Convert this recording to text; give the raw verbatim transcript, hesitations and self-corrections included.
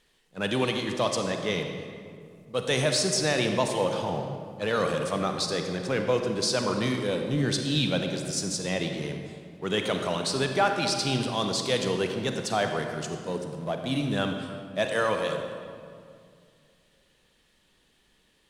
And I do want to get your thoughts on that game. But they have Cincinnati and Buffalo at home, at Arrowhead, if I'm not mistaken. They play them both in December. New, uh, New Year's Eve, I think, is the Cincinnati game where they come calling. So they've got these teams on the schedule. They can get the tiebreakers with both of them by beating them at Arrowhead.